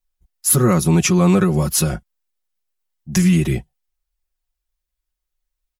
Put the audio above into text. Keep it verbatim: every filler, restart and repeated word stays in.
Сразу начала нарываться. Двери.